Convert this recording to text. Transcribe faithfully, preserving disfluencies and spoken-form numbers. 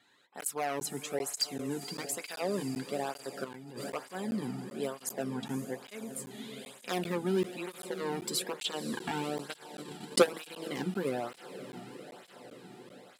as well as her choice to move to Mexico and get out of the grind of Brooklyn and be able to spend more time with her kids, and her really beautiful description of donating an embryo.